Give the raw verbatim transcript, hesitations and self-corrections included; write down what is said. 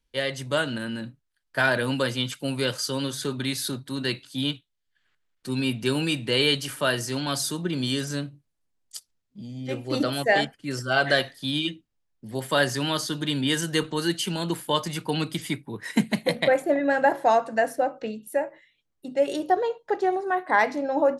É a de banana. Caramba, a gente conversando sobre isso tudo aqui. Tu me deu uma ideia de fazer uma sobremesa e De eu vou dar uma pizza. pesquisada aqui. Vou fazer uma sobremesa, depois eu te mando foto de como que ficou. Depois você me manda a foto da sua pizza. E, de- e também podíamos marcar de ir no